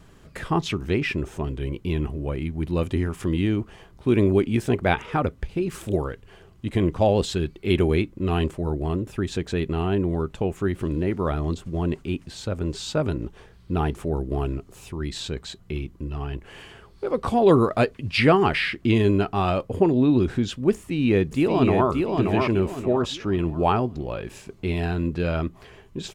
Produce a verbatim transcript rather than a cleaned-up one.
conservation funding in Hawaii. We'd love to hear from you, including what you think about how to pay for it. You can call us at eight oh eight, nine four one, three six eight nine or toll free from the neighbor islands, one eight seven seven, nine four one, three six eight nine. We have a caller, uh, Josh, in uh, Honolulu, who's with the uh, D L N R, the, uh, D L N R Division of Forestry and Wildlife. And um, just